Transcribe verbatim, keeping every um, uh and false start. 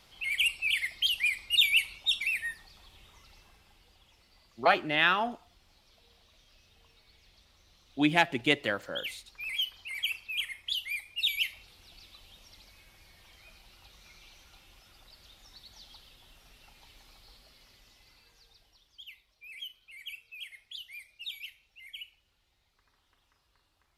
Right now, we have to get there first.